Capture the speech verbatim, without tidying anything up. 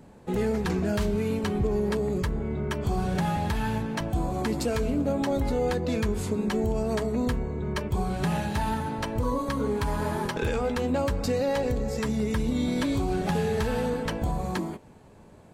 Leo nina wimbo nitawimba mwanzo hadi ufunduo. Leo nina utenzi